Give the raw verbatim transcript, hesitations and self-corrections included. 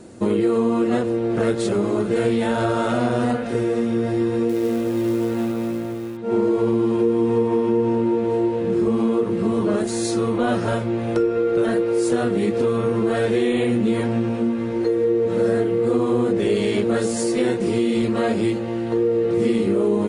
भूर्भुवस्सुवः तत्सवितुर्वरेण्यं भर्गो देवस्य धीमहि धियो